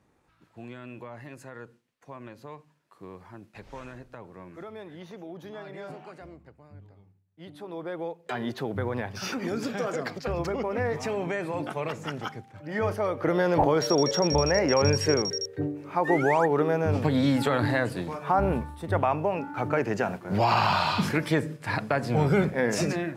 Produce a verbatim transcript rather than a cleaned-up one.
공연과 행사를 포함해서 그 한 백 번을 했다 그러면 그러면 이십오 주년이면 리허설까지 하면 백 번 하겠다. 이천오백 원 아니 이천오백 원이 아니지. 연습도 하잖아. 이천오백 번에 이천오백 원 걸었으면 좋겠다. 리허설 그러면은 벌써 오천 번에 연습 하고 뭐 하고 그러면은 이 절 해야지. 한 진짜 만 번 가까이 되지 않을까요? 와 그렇게 따지면. 어, 그래. 네.